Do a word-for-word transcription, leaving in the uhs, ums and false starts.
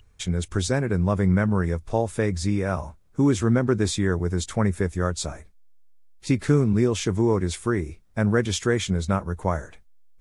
is presented in loving memory of Paul Feig Z L, who is remembered this year with his twenty-fifth yahrzeit. Tikkun Leil Shavuot is free, and registration is not required.